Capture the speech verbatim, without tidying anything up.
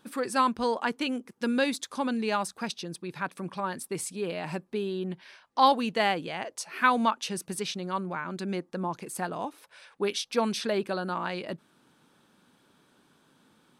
For example, I think the most commonly asked questions we've had from clients this year have been, are we there yet? How much has positioning unwound amid the market sell-off? Which John Schlegel and I